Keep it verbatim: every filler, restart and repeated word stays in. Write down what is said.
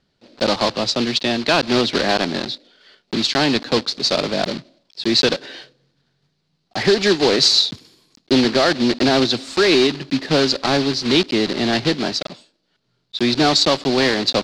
That'll help us understand. God knows where Adam is, but he's trying to coax this out of Adam. So he said, I heard your voice in the garden, and I was afraid because I was naked and I hid myself. So he's now self-aware and self